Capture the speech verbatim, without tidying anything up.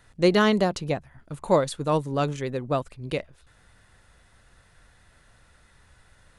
They dined out together, of course, with all the luxury that wealth can give.